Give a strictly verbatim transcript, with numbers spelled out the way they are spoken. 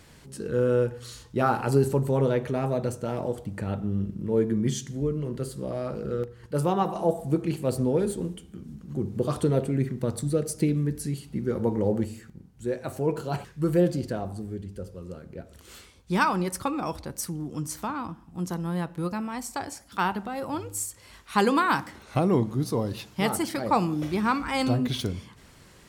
Und, äh, ja, also es von vornherein klar war, dass da auch die Karten neu gemischt wurden und das war, äh, das war mal auch wirklich was Neues und gut, brachte natürlich ein paar Zusatzthemen mit sich, die wir aber, glaube ich, sehr erfolgreich bewältigt haben, so würde ich das mal sagen, ja. Ja, und jetzt kommen wir auch dazu. Und zwar, unser neuer Bürgermeister ist gerade bei uns. Hallo Marc. Hallo, grüß euch. Herzlich Marc, willkommen. Hi. Wir haben ein, Dankeschön.